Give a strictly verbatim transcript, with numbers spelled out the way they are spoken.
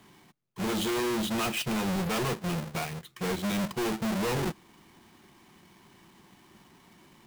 Brazil's National Development Bank plays an important role.